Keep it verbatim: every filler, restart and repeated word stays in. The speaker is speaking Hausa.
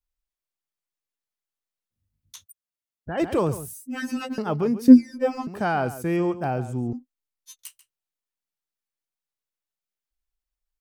Titus, abincin da muka sayo ɗazu.